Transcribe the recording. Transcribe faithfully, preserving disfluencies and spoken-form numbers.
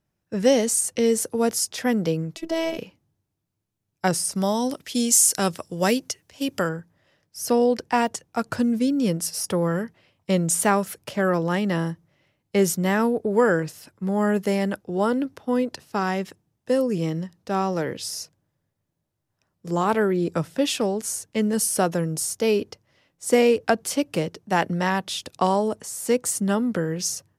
This is what's trending today. A small piece of white paper sold at a convenience store in South Carolina is now worth more than one point five billion dollars. Lottery officials in the southern state say a ticket that matched all six numbers